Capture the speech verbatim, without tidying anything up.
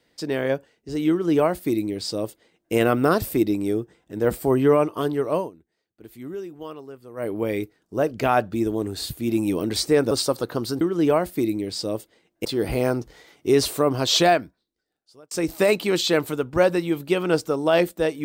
scenario is that you really are feeding yourself, and I'm not feeding you, and therefore you're on, on your own. But if you really want to live the right way, let God be the one who's feeding you. Understand the stuff that comes in. You really are feeding yourself, and your hand is from Hashem. So let's say thank you, Hashem, for the bread that you've given us, the life that you